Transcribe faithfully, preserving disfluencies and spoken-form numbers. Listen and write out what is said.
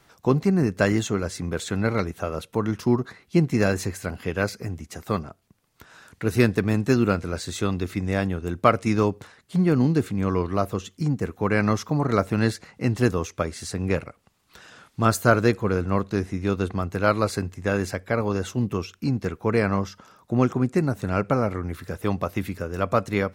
Contiene detalles sobre las inversiones realizadas por el Sur y entidades extranjeras en dicha zona. Recientemente, durante la sesión de fin de año del partido, Kim Jong-un definió los lazos intercoreanos como relaciones entre dos países en guerra. Más tarde, Corea del Norte decidió desmantelar las entidades a cargo de asuntos intercoreanos, como el Comité Nacional para la Reunificación Pacífica de la Patria